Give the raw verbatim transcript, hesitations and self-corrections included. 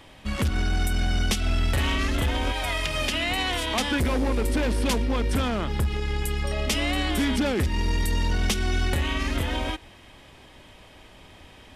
I think I want to test something one time. D J.